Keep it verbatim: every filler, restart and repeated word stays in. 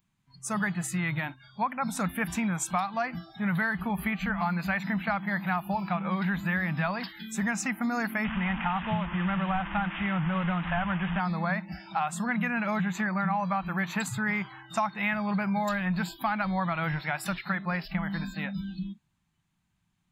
So great to see you again. Welcome to episode fifteen of The Spotlight, doing a very cool feature on this ice cream shop here in Canal Fulton called Ozer's Dairy and Deli. So you're going to see familiar face in Ann Koppel, if you remember last time she owned Milledone Tavern just down the way. Uh, so we're going to get into Ozer's here, learn all about the rich history, talk to Ann a little bit more, and just find out more about Ozer's, guys. Such a great place. Can't wait for you to see it.